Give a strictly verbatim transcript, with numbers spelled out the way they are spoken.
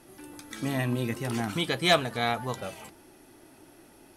แม่มีกระเทียมน้ำมีกระเทียมแล้วก็บวกกับ